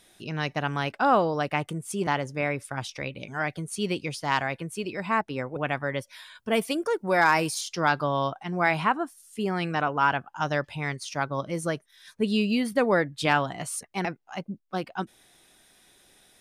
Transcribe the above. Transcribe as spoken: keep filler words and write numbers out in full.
you know, like that I'm like, oh, like I can see that is very frustrating, or I can see that you're sad, or I can see that you're happy, or whatever it is. But I think like where I struggle and where I have a feeling that a lot of other parents struggle is like, like you use the word jealous, and I've, I, like, um,